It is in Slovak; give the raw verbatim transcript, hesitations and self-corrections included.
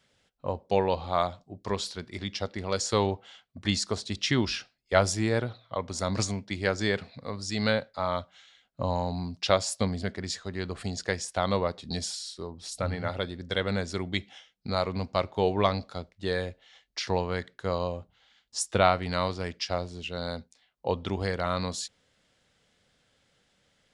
poloha uprostred ihličatých lesov v blízkosti či už jazier alebo zamrznutých jazier v zime a um, často, my sme kedysi chodili do Fínska aj stanovať, dnes stany nahradili drevené zruby v Národnom parku Oulanka, kde človek uh, strávi naozaj čas, že od druhej ráno si